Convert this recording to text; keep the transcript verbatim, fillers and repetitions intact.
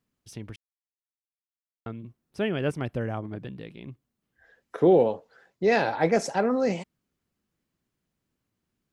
Same percent. Um, so anyway, that's my third album I've been digging. Cool. Yeah, I guess I don't really